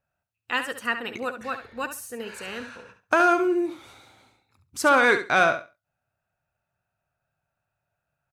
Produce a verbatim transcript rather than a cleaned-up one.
As it's happening, what what what's an example? Um, so uh,